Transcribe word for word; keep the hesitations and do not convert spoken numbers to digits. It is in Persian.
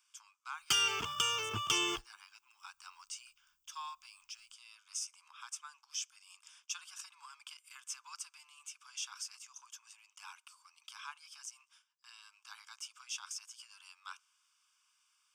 چون برگردیم در حقیقت مقدماتی تا به اینجایی که رسیدیم و حتما گوش بدین، چرا که خیلی مهمه که ارتباط بین این تیپ‌های شخصیتی رو خودتون بتونین درک کنین که هر یک از این در حقیقت تیپ‌های شخصیتی که داره